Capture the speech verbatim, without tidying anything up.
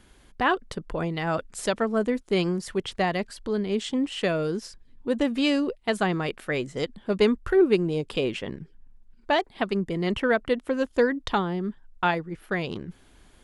about to point out several other things which that explanation shows, with a view, as I might phrase it, of improving the occasion. But having been interrupted for the third time, I refrain.